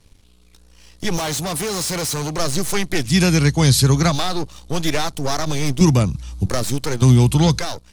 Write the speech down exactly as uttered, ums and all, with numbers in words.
E mais uma vez a seleção do Brasil foi impedida de reconhecer o gramado onde irá atuar amanhã em Durban. O Brasil treinou em outro local